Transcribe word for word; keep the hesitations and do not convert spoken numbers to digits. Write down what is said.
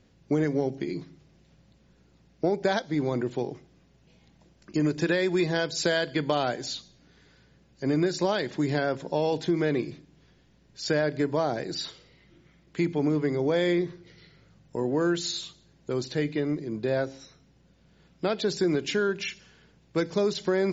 when it won't be. Won't that be wonderful? You know, today we have sad goodbyes. And in this life, we have all too many sad goodbyes. People moving away, or worse, those taken in death. Not just in the church, but close friends